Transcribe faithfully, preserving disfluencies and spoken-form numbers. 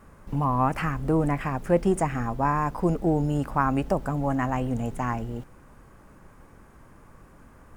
หมอถามดูนะคะเพื่อที่จะหาว่าคุณอูมีความวิตกกังวลอะไรอยู่ในใจ